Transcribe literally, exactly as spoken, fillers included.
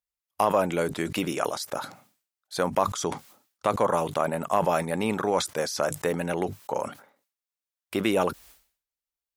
Avain löytyy kivijalasta. Se on paksu, takorautainen avain ja niin ruosteessa, ettei mene lukkoon. Kivijal...